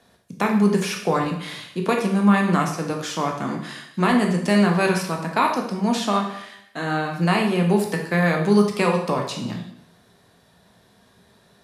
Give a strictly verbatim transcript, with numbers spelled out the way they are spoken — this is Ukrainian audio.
І так буде в школі. І потім ми маємо наслідок, що там в мене дитина виросла така-то, тому що е, в неї був таке, було таке оточення.